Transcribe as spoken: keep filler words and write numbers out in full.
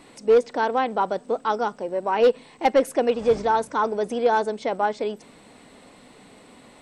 Based कार्रवाइन बाबत भी आगाह कयो वियो आहे। एपेक्स कमेटी जे इजलास खां अॻु वज़ीर आज़म शहबाज शरीफ